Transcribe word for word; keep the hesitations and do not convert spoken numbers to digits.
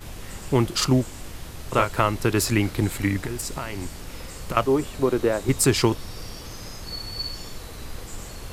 und schlug an der Kante des linken Flügels ein. Dadurch wurde der Hitzeschutz